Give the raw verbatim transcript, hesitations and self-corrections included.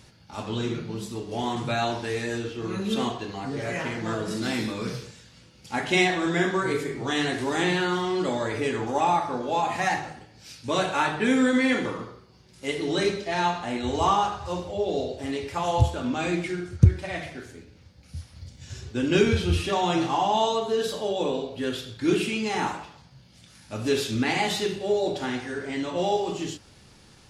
I believe it was the Juan Valdez or mm-hmm. something like that. Yeah, I can't remember the name of it. I can't remember if it ran aground or it hit a rock or what happened. But I do remember it leaked out a lot of oil and it caused a major catastrophe. The news was showing all of this oil just gushing out of this massive oil tanker, and the oil was just